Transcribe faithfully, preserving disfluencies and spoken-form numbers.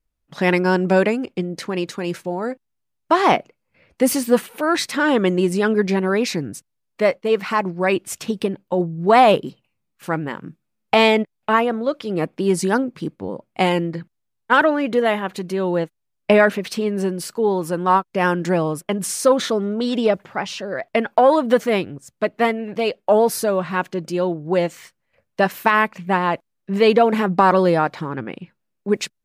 planning on voting in twenty twenty-four. But this is the first time in these younger generations that they've had rights taken away from them. And I am looking at these young people, and not only do they have to deal with A R fifteens in schools and lockdown drills and social media pressure and all of the things, but then they also have to deal with the fact that they don't have bodily autonomy, which